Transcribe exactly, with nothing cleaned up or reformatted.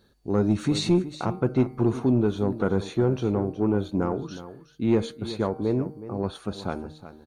L'edifici ha patit profundes alteracions en algunes naus i especialment a les façanes.